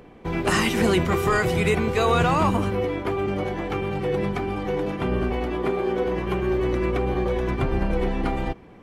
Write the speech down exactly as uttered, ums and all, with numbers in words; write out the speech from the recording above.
I'd really prefer if you didn't go at all.